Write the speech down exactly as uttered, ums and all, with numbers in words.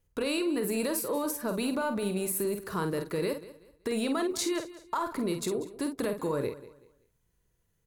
प्रेम नज़ीरस ओस हबीबा बीवी सۭتۍ खांदर करिتھ تہٕ یِمن چھِ اکھ نیٚچوٗ تہٕ ترٛےٚ کورِ۔